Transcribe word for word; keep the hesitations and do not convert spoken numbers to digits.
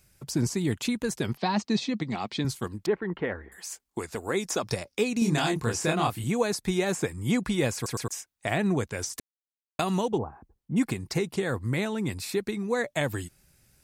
and see your cheapest and fastest shipping options from different carriers. With rates up to eighty-nine percent off U S P S and U P S. And with the a mobile app, you can take care of mailing and shipping wherever you